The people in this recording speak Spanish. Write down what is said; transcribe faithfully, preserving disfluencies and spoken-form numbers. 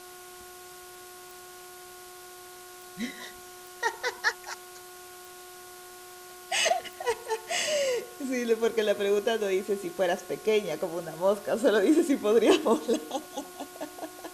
Sí, le- porque la pregunta no dice si fueras pequeña como una mosca, solo dice si podrías volar.